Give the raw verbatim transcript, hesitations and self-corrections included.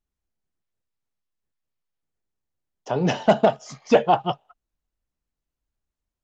장난하나, 진짜.